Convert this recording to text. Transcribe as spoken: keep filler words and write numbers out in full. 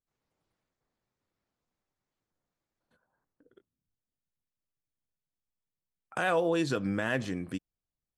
I always imagined